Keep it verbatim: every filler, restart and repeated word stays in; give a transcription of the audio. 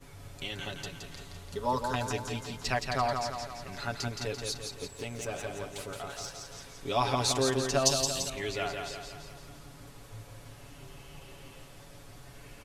and hunting. Give all kinds of geeky tech talks and hunting tips with things that have worked for us. We all have a story to tell, and here's ours.